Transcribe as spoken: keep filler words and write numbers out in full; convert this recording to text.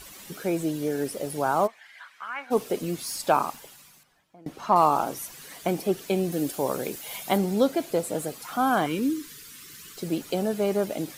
crazy years as well. I hope that you stop and pause and take inventory and look at this as a time to be innovative and